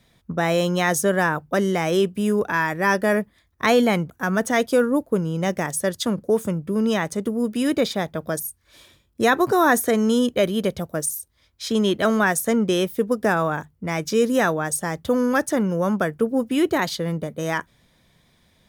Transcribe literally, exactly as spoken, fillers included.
bayan ya zura ƙwallaye biyu a ragar Ireland a matakin rukuni na gasar Cin Kofin Duniya ta dubu biyu da sha takwas. Ya buga wasanni ɗari da takwas, shi ne ɗan wasan da ya fi bugawa Najeriya wasa tun watan Nuwambar dubu biyu da ashirin da ɗaya.